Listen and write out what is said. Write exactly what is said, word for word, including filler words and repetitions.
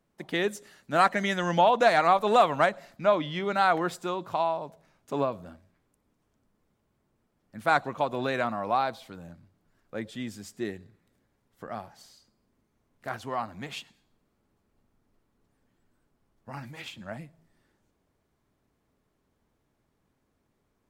the kids. They're not going to be in the room all day. I don't have to love them, right? No, you and I, we're still called to love them. In fact, we're called to lay down our lives for them like Jesus did for us. Guys, we're on a mission. We're on a mission, right?